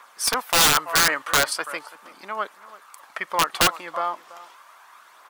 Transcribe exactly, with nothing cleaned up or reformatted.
So far, I'm very impressed. I think, you know what people aren't talking about?